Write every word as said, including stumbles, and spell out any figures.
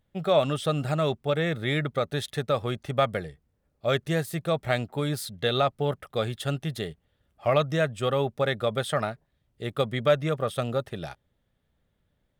ଙ୍କ ଅନୁସନ୍ଧାନ ଉପରେ ରୀଡ୍ ପ୍ରତିଷ୍ଠିତ ହୋଇଥିବାବେଳେ, ଐତିହାସିକ ଫ୍ରାଙ୍କୋଇସ୍ ଡେଲାପୋର୍ଟ କହିଛନ୍ତି ଯେ ହଳଦିଆ ଜ୍ୱର ଉପରେ ଗବେଷଣା ଏକ ବିବାଦୀୟ ପ୍ରସଙ୍ଗ ଥିଲା ।